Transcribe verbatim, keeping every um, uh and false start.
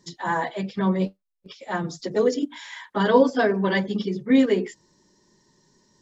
uh, economic um, stability. But also what I think is really